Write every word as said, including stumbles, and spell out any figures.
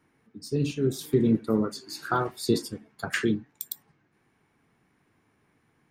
incestuous feeling towards his half-sister Catherine.